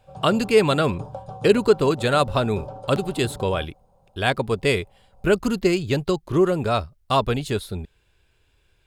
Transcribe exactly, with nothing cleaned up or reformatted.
అందుకే మనం ఎరుకతో జనాభాను అదుపు చేసుకోవాలి, లేకపోతే ప్రకృతే ఎంతో క్రూరంగా ఆ పని చేస్తుంది.